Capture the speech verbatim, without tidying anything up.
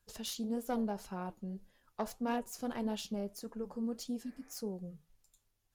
verschiedene Sonderfahrten, oftmals von einer Schnellzuglokomotive gezogen.